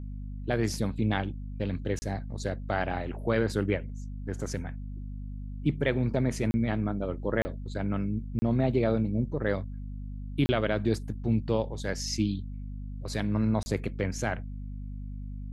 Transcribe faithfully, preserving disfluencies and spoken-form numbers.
la decisión final de la empresa, o sea, para el jueves o el viernes de esta semana. Y pregúntame si me han mandado el correo. O sea, no, no me ha llegado ningún correo. Y la verdad, yo a este punto, o sea, sí, o sea, no, no sé qué pensar.